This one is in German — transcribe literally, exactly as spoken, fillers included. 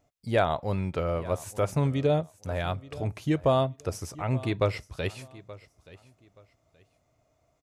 Ja, und äh, was ist das nun wieder? Naja, trunkierbar, das ist Angebersprech.